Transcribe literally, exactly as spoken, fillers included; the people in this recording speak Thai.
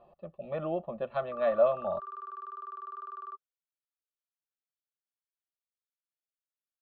แต่ผมไม่รู้ผมจะทำยังไงแล้วหมอ